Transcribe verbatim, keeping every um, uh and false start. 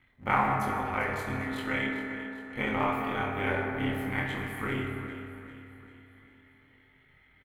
balance of the highest interest rate, pay it off, get out there, be financially free.